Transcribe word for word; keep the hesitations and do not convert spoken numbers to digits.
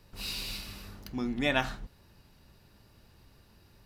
มึงเนี่ยนะ